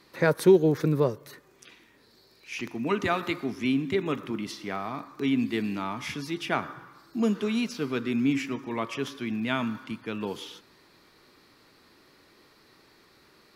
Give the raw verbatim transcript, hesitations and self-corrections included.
herzurufen wird. Și cu multe alte cuvinte mărturisea, îi îndemna și zicea: mântuiți-vă din mijlocul acestui neam ticălos.